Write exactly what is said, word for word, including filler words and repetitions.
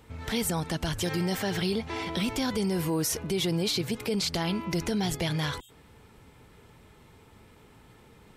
Présente à partir du neuf avril, Ritter des Nevos, déjeuner chez Wittgenstein de Thomas Bernhard.